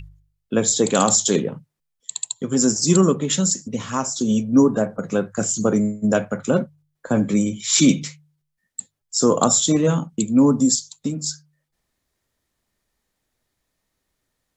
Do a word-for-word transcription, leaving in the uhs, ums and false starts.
let's take Australia. If it's a zero locations, it has to ignore that particular customer in that particular country sheet. So Australia, ignore these things.